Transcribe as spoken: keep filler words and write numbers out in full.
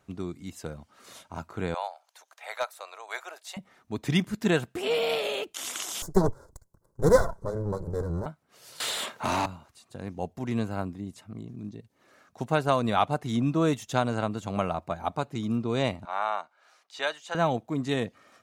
도 있어요. 아, 그래요? 두 대각선으로? 왜 그렇지? 뭐 드리프트를 해서 삐익 내려! 막 내렸나? 아, 진짜 멋부리는 사람들이 참 이 문제. 구팔사오 님, 아파트 인도에 주차하는 사람도 정말 나빠요. 아파트 인도에, 아, 지하 주차장 없고 이제